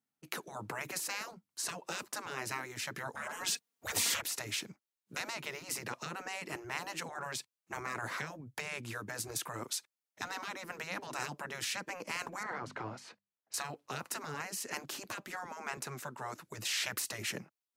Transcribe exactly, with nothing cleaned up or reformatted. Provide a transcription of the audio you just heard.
or break a sale? So optimize how you ship your orders with ShipStation. They make it easy to automate and manage orders no matter how big your business grows. And they might even be able to help reduce shipping and warehouse costs. So optimize and keep up your momentum for growth with ShipStation.